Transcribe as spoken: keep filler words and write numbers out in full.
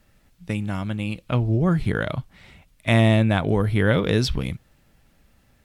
they nominate a war hero. And that war hero is William